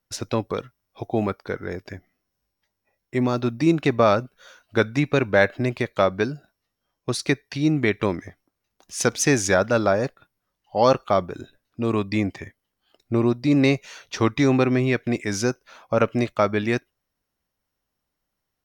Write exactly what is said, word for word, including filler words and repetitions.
ریاستوں پر حکومت کر رہے تھے۔ عماد الدین کے بعد گدی پر بیٹھنے کے قابل اس کے تین بیٹوں میں سب سے زیادہ لائق اور قابل نور الدین تھے۔ نور الدین نے چھوٹی عمر میں ہی اپنی عزت اور اپنی قابلیت